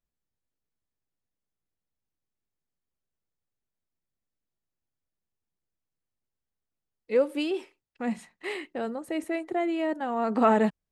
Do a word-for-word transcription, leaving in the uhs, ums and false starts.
Eu vi, mas eu não sei se eu entraria não agora.